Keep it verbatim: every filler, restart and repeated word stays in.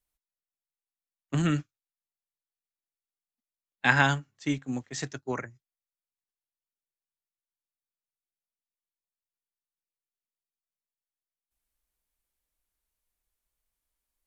Ujú. Ajá, sí, como, ¿qué se te ocurre?